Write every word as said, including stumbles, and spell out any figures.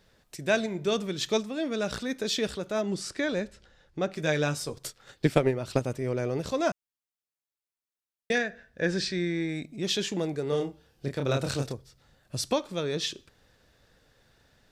תדע למדוד ולשקול דברים ולהחליט איזושהי החלטה מושכלת מה כדאי לעשות. לפעמים ההחלטה תהיה אולי לא נכונה. איזושהי, יש איזשהו מנגנון לקבלת החלטות. אז פה כבר יש